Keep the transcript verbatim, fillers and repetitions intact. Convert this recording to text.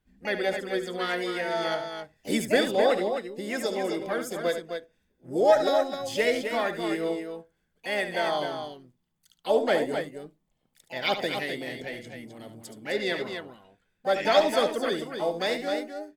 Maybe that's the reason why he, uh, he's been loyal. He is a loyal person, but Wardlow, Jade Cargill, and um, Omega, and I think Hangman Page would be one of them too. Maybe I'm wrong. But those are three, Omega,